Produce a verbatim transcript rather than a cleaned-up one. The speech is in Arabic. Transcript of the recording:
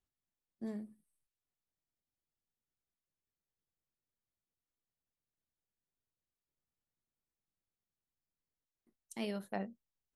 مم. ايوه فعلا.